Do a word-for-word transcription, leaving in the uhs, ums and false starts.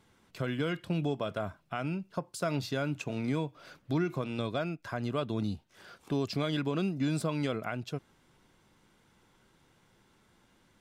결렬 통보받아 안 협상시한 종료, 물 건너간 단일화 논의. 또 중앙일보는 윤석열, 안철